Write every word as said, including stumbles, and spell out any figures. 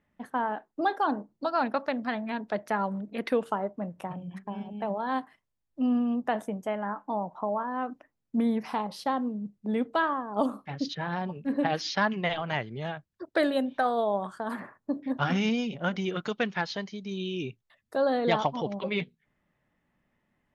ค่ะเมื่อก่อนเมื่อก่อนก็เป็นพนักงานประจำเอ ทู ไฟว์เหมือนกัอืนค่ะแต่ว่ามอืมตัดสินใจลาออกเพราะว่ามีแพชชั่นหรือเปล่า แพชชั่นแพชชั่นแนวไหนเนี่ย ไปเรียนต่อค่ะ เอ้ยเออดีเออก็เป็นแพชชั่นที่ดี ก็เลยอย่างของลาออกผมก็มี